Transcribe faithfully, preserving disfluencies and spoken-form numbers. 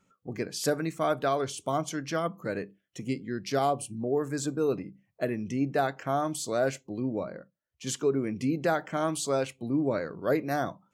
will get a seventy-five dollars sponsored job credit to get your jobs more visibility at Indeed.com slash Blue Wire. Just go to Indeed.com slash Blue Wire right now